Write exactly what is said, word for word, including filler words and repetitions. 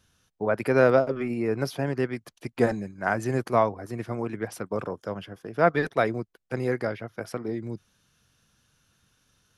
وبعد كده بقى بي... الناس فاهم اللي هي بت- بتتجنن، عايزين يطلعوا، عايزين يفهموا ايه اللي بيحصل بره وبتاع مش عارف ايه، فبيطلع يموت، تاني يرجع مش عارف يحصل له ايه، يموت.